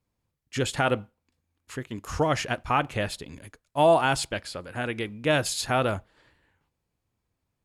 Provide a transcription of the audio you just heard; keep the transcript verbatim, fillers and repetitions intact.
just how to freaking crush at podcasting, like all aspects of it, how to get guests, how to